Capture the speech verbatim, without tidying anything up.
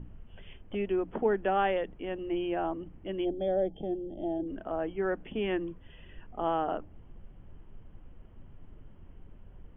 due to a poor diet in the um, in the American and uh, European uh,